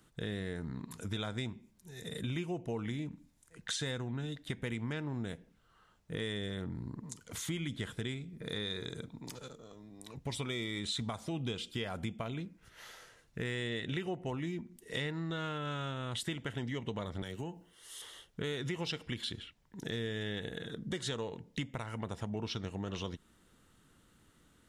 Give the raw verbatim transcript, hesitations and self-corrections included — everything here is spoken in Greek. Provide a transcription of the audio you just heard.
Ε, δηλαδή ε, λίγο πολύ ξέρουν και περιμένουν ε, φίλοι και εχθροί, ε, ε, πώς το λέει, συμπαθούντες και αντίπαλοι, ε, λίγο πολύ ένα στυλ παιχνιδιού από τον Παναθηναϊκό, ε, δίχως εκπλήξεις. Ε, δεν ξέρω τι πράγματα θα μπορούσε ενδεχομένως να δει.